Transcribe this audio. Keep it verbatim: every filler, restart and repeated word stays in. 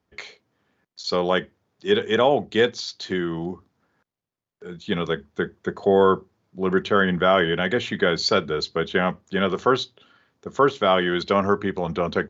so like it it all gets to, you know, the the the core libertarian value. And I guess you guys said this, but you know, you know, the first the first value is don't hurt people and don't take